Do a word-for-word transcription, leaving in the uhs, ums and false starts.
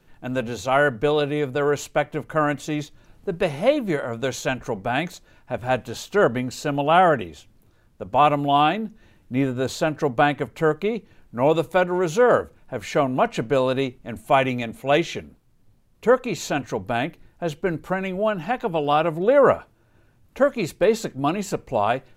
and the desirability of their respective currencies, the behavior of their central banks have had disturbing similarities. The bottom line, neither the Central Bank of Turkey nor the Federal Reserve have shown much ability in fighting inflation. Turkey's central bank has been printing one heck of a lot of lira. Turkey's basic money supply